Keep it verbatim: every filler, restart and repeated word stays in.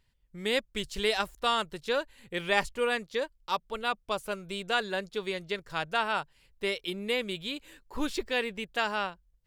में पिछले हफ्तांत च रैस्टोरैंट च अपना पसंदीदा लंच व्यंजन खाद्धा हा ते इ'न्नै मिगी खुश करी दित्ता हा।